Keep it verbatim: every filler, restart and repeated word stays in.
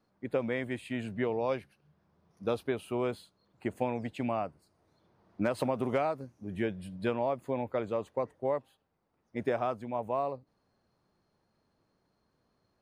e também vestígios biológicos das pessoas que foram vitimadas. Nessa madrugada, do dia dezenove, foram localizados quatro corpos enterrados em uma vala.